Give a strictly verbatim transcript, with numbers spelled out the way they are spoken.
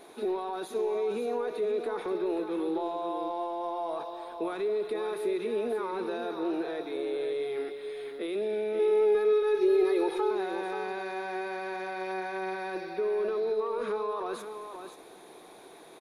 ورسوله وتلك حدود الله وللكافرين عذاب أليم. إن الذين يحادون الله ورسوله